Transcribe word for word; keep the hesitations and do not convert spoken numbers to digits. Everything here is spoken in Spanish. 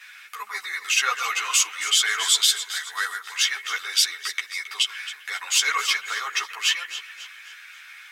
El promedio industrial Dow Jones subió cero coma sesenta y nueve por ciento, el ese y pe quinientos ganó cero coma ochenta y ocho por ciento.